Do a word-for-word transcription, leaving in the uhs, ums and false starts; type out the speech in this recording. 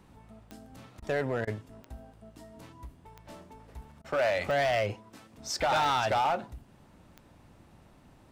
Third word. Pray. Pray. Sky. God. God.